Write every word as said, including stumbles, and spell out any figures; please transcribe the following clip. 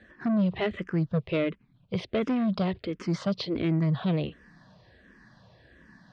homeopathically prepared, is better adapted to such an end than honey.